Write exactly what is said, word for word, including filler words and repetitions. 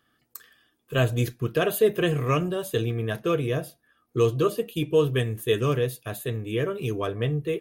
Tras disputarse tres rondas eliminatorias, los dos equipos vencedores ascendieron igualmente